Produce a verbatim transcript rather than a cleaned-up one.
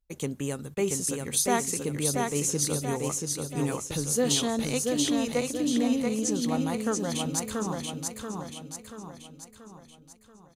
It can be on the basis of your sex. It can be on the basis of your, you know, position. It can be. There can be many reasons why microaggressions come.